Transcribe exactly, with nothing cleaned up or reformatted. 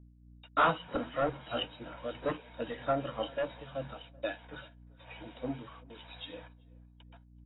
Автор Франц Хальцны тохиолдол Александр Холбоцкийнхоо талтай атгах том бүрх үүсжээ.